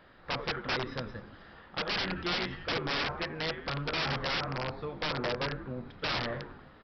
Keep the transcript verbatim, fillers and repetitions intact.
Perfect licence है। अगर in case कल मार्केट ने पंद्रह हजार नौ सौ का लेवल टूटता है